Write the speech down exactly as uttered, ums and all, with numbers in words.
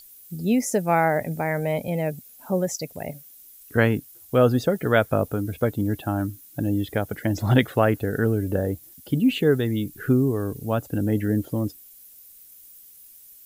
use of our environment in a holistic way. Great. Well, as we start to wrap up and respecting your time, I know you just got off a transatlantic flight earlier today. Can you share maybe who or what's been a major influence